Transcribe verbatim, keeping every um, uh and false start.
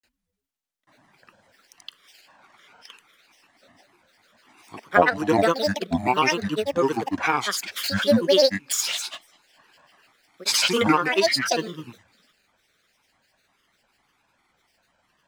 I would have reminded you over the past few weeks. We've seen our nation.